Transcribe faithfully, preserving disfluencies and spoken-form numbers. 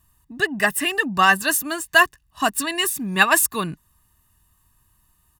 بہٕ گژھے نہٕ بازرس منٛز تتھ ہۄژوٕنس مٮ۪وس کُن۔